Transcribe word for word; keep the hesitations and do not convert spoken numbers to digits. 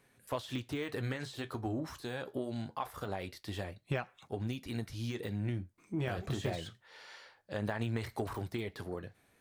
faciliteert een menselijke behoefte om afgeleid te zijn. Ja. Om niet in het hier en nu ja, uh, te precies. zijn. En daar niet mee geconfronteerd te worden.